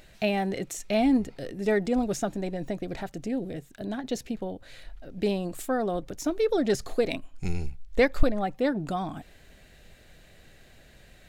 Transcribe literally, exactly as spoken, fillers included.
And it's and they're dealing with something they didn't think they would have to deal with. Not just people being furloughed, but some people are just quitting. Mm. They're quitting, like they're gone.